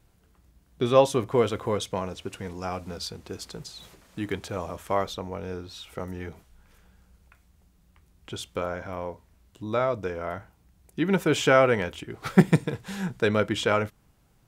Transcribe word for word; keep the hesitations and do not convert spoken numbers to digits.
There's also, of course, a correspondence between loudness and distance. You can tell how far someone is from you just by how loud they are. Even if they're shouting at you, they might be shouting.